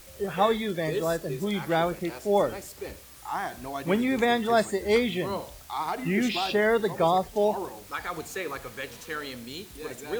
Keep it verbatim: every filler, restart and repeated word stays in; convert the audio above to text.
how you evangelize and who you gravitate towards. I had no idea. When you evangelize to Asians, Bro, uh, do you, you share the gospel? Like I would say, like a vegetarian meat, yeah, but it's exactly. really